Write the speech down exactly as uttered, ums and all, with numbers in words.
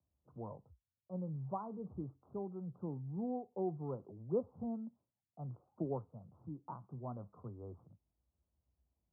world and invited his children to rule over it with him and for him. See Act one of creation.